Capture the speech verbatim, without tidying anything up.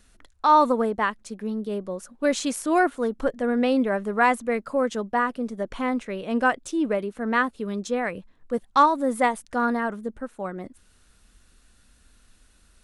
all the way back to Green Gables, where she sorrowfully put the remainder of the raspberry cordial back into the pantry and got tea ready for Matthew and Jerry, with all the zest gone out of the performance.